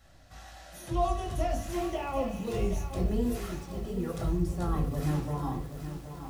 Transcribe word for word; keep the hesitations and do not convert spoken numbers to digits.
Slow the testing down, please. It means you're taking your own side when they're wrong.